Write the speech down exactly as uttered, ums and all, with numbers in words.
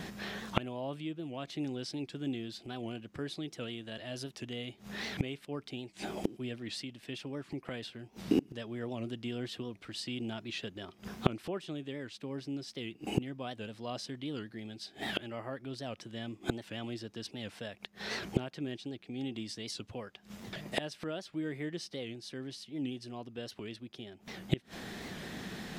I know all of you have been watching and listening to the news, and I wanted to personally tell you that as of today, May fourteenth, we have received official word from Chrysler that we are one of the dealers who will proceed and not be shut down. Unfortunately, there are stores in the state nearby that have lost their dealer agreements, and our heart goes out to them and the families that this may affect, not to mention the communities they support. As for us, we are here to stay and service your needs in all the best ways we can. If